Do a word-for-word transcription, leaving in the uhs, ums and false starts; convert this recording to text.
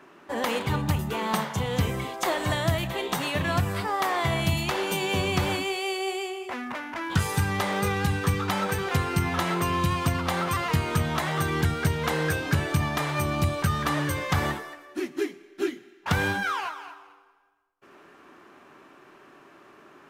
เอ่ยทำให้อยากเธอเธอเลยขึ้นขี่รถไถ